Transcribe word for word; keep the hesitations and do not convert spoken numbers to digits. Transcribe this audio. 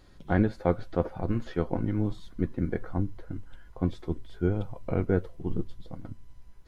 Eines Tages traf Hans Hieronymus mit dem bekannten Konstrukteur Albert Rode zusammen.